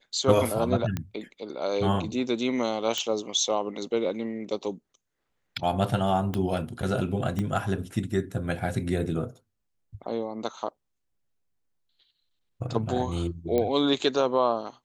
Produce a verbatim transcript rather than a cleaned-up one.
سيبك من تحفة الأغاني الأ- عامة. ال- اه الجديدة دي ما لهاش لازمة الصراحة، بالنسبة لي القديم ده توب. وعامة اه عنده ألب- كذا ألبوم قديم أحلى بكتير جدا من الحاجات الجديدة دلوقتي. أيوة عندك حق. طب و... يعني وقول لي كده بقى،